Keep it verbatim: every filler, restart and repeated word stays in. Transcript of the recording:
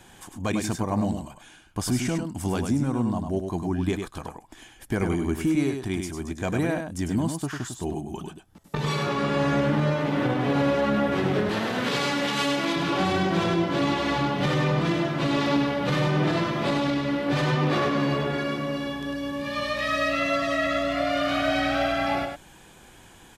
Бориса Парамонова, посвящен Владимиру Набокову лектору. Впервые в эфире третьего декабря девяносто шестого года.